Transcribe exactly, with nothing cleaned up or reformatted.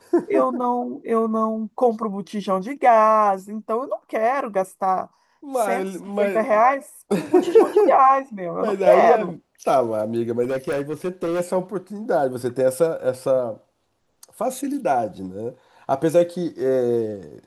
Eu não, eu não compro botijão de gás, então eu não quero gastar cento e Mas, cinquenta mas, reais com botijão de gás, meu. Eu não mas aí é. quero. Tá, amiga, mas é que aí você tem essa oportunidade, você tem essa, essa facilidade, né? Apesar que é,